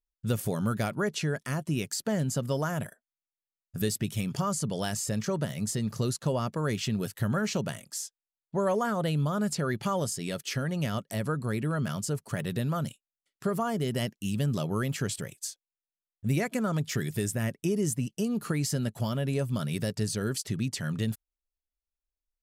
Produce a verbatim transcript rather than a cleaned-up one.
The former got richer at the expense of the latter. This became possible as central banks, in close cooperation with commercial banks, were allowed a monetary policy of churning out ever greater amounts of credit and money, provided at even lower interest rates. The economic truth is that it is the increase in the quantity of money that deserves to be termed inflation.